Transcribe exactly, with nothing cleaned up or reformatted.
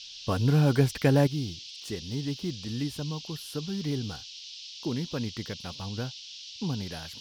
पन्ध्र अगस्टका लागि चेन्नईदेखि दिल्लीसम्मको सबै रेलमा कुनै पनि टिकट नपाउँदा म निराश भएँ।